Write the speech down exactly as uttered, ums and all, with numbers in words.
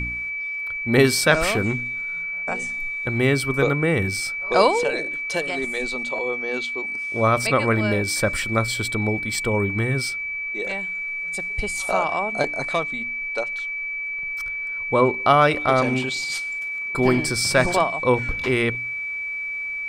Mazeception. Oh. A maze within but, a maze. Oh, oh. Technically, yes. a maze on top of a maze, but well, that's Make not really mazeception. That's just a multi-story maze. Yeah. yeah. It's a piss fart on. I, I can't read that. Well, I am going to set what? up a